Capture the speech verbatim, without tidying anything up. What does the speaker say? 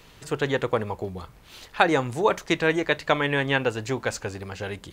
tunatarajia yatakuwa ni makubwa. Hali ya mvua tukitarajia katika maeneo ya nyanda za juu kaskazini mashariki.